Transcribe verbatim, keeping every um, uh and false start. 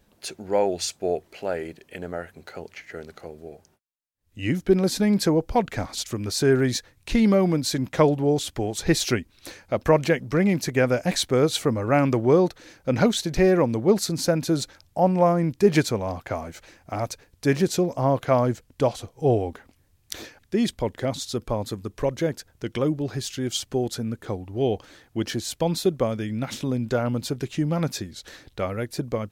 role sport played in American culture during the Cold War. You've been listening to a podcast from the series Key Moments in Cold War Sports History, a project bringing together experts from around the world and hosted here on the Wilson Centre's online digital archive at digital archive dot org. These podcasts are part of the project The Global History of Sport in the Cold War, which is sponsored by the National Endowment of the Humanities, directed by